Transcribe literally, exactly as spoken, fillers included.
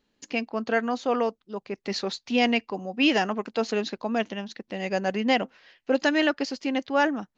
que encontrar no solo lo que te sostiene como vida, ¿no? Porque todos tenemos que comer, tenemos que tener, ganar dinero, pero también lo que sostiene tu alma.